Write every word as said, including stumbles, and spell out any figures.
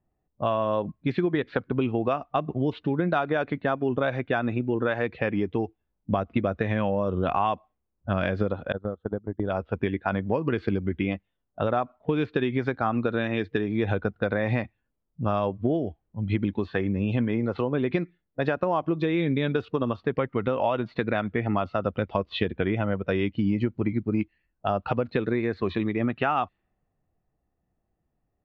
Uh, किसी को भी एक्सेप्टेबल होगा। अब वो स्टूडेंट आगे आके क्या बोल रहा है क्या नहीं बोल रहा है, खैर ये तो बात की बातें हैं। और आप as a as a celebrity, राज फतेह अली खान एक बहुत बड़े सेलिब्रिटी हैं, अगर आप खुद इस तरीके से काम कर रहे हैं, इस तरीके की हरकत कर रहे हैं, uh, वो भी बिल्कुल सही नहीं है मेरी नजरों में। लेकिन मैं चाहता हूँ आप लोग जाइए इंडिया अंडरस्कोर नमस्ते पर ट्विटर और इंस्टाग्राम पे हमारे साथ अपने थॉट्स शेयर करिए, हमें बताइए कि ये जो पूरी की पूरी खबर चल रही है सोशल मीडिया में, क्या